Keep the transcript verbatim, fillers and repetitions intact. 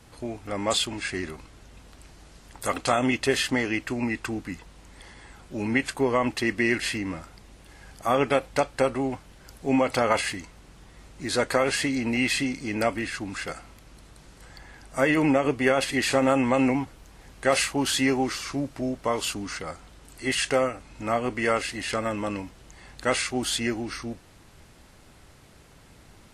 Hu lamassum shedo. Tartami teshmeritumi tubi. Umitkoram tebel shima. Ardat tattadu umatarashi. Isakarshi inishi inabi shumsha. Ayum narbiash ishanan manum. Gashru sirus shupu parsusha. Ishta narbiash ishanan manum. Gashru sirus shupu.